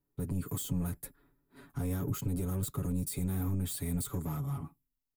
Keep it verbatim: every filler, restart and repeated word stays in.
posledních osm let a já už nedělal skoro nic jiného, než se jen schovával.